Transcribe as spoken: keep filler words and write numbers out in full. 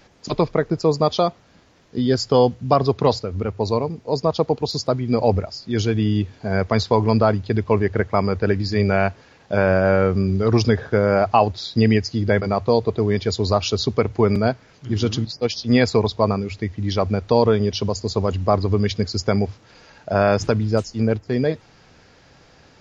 Co to w praktyce oznacza? Jest to bardzo proste wbrew pozorom. Oznacza po prostu stabilny obraz. Jeżeli Państwo oglądali kiedykolwiek reklamy telewizyjne różnych aut niemieckich, dajmy na to, to te ujęcia są zawsze super płynne i w rzeczywistości nie są rozkładane już w tej chwili żadne tory, nie trzeba stosować bardzo wymyślnych systemów stabilizacji inercyjnej.